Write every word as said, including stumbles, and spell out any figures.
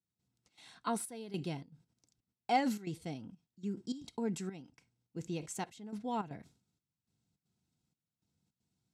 I'll say it again. Everything you eat or drink, with the exception of water,